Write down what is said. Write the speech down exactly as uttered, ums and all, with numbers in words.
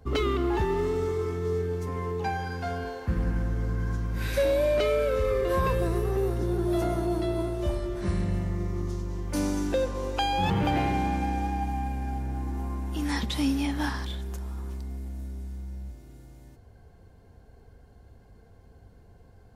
Inaczej nie warto.